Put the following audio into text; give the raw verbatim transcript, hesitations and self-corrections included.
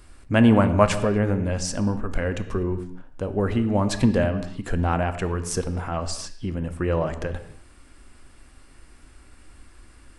Many went much further than this and were prepared to prove that were he once condemned, he could not afterwards sit in the House, even if re-elected.